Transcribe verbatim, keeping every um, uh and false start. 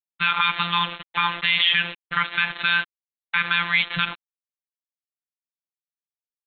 The Avalon Foundation Professor Emeritus.